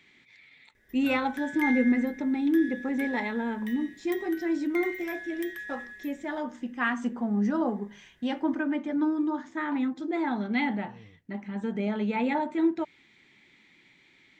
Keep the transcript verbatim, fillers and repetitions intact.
E ela falou assim, olha, mas eu também, depois ela, ela não tinha condições de manter aquele, porque se ela ficasse com o jogo, ia comprometer no, no orçamento dela, né, da, Hum. da casa dela. E aí ela tentou